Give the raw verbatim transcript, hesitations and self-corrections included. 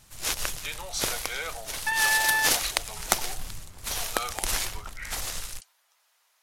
Il dénonce la guerre en publiant dans le journaux locaux. Son œuvre évolue.